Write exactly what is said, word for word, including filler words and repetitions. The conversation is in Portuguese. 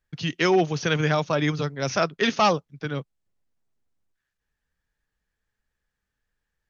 o que eu ou você na vida real faríamos algo engraçado, ele fala, entendeu?